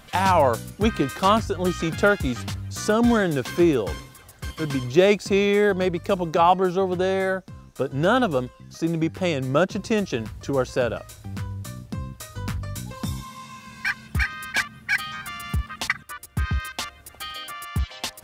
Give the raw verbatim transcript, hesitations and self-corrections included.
hour, we could constantly see turkeys somewhere in the field. There'd be jakes here, maybe a couple gobblers over there, but none of them seemed to be paying much attention to our setup.